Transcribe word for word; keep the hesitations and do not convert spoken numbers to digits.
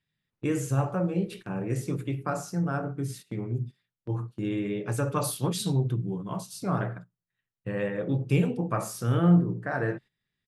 Exatamente, cara. E assim, eu fiquei fascinado com esse filme, porque as atuações são muito boas. Nossa senhora, cara. É, o tempo passando, cara.